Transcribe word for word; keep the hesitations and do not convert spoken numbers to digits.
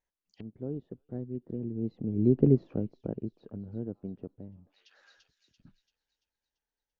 Employees of private railways may legally strike, but it's unheard of in Japan.